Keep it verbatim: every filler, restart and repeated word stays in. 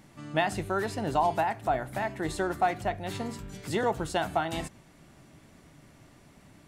Massey Ferguson is all backed by our factory certified technicians, zero percent financing.